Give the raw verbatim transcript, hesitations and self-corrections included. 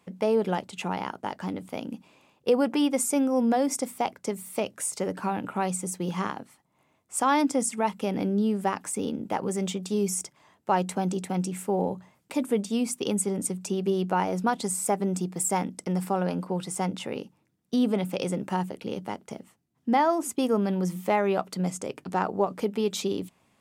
they would like to try out that kind of thing. It would be the single most effective fix to the current crisis we have. Scientists reckon a new vaccine that was introduced by twenty twenty-four could reduce the incidence of T B by as much as seventy percent in the following quarter century, even if it isn't perfectly effective. Mel Spiegelman was very optimistic about what could be achieved